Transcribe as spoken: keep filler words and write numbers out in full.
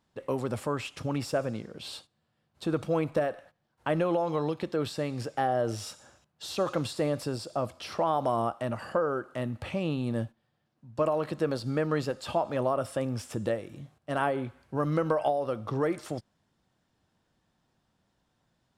over the first twenty-seven years, to the point that I no longer look at those things as circumstances of trauma and hurt and pain, but I look at them as memories that taught me a lot of things today. And I remember all the grateful